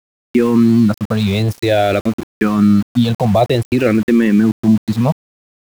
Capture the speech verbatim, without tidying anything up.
la supervivencia, la construcción y el combate en sí realmente me, me gustó muchísimo.